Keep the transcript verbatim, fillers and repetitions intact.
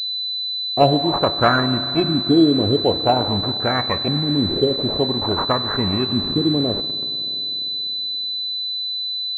A revista Time publicou uma reportagem de capa com uma manchete sobre os Estados Unidos ser uma nação